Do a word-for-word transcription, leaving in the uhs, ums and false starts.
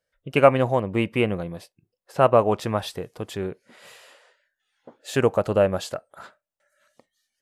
池上の方の ブイピーエヌ が今、サーバーが落ちまして、途中、収録が途絶えました。